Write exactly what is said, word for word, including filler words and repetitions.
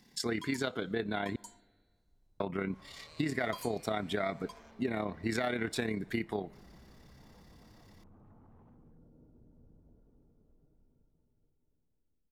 sleep. He's up at midnight. Children. He's got a full-time job, but you know, he's out entertaining the people.